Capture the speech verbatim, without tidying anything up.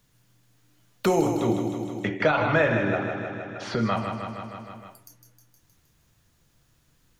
Toto et Carmel se marient.